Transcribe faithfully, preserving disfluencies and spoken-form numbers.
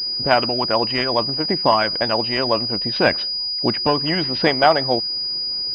compatible with L G A eleven fifty-five and L G A eleven fifty-six, which both use the same mounting hole